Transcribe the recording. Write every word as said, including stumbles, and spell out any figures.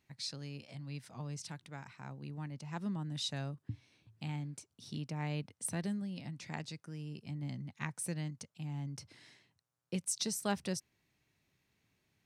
actually, and we've always talked about how we wanted to have him on the show. And he died suddenly and tragically in an accident. And it's just left us